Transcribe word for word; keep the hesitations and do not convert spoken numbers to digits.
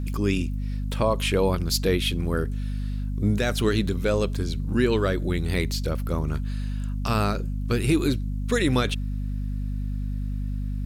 Glee talk show on the station where that's where he developed his real right-wing hate stuff going on. Uh, but he was pretty much